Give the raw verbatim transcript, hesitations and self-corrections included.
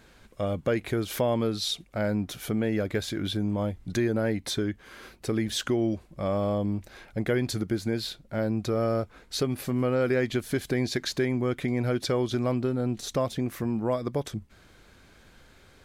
uh, bakers, farmers, and for me, I guess it was in my D N A to to leave school um, and go into the business. And uh, some from an early age of fifteen, sixteen, working in hotels in London and starting from right at the bottom.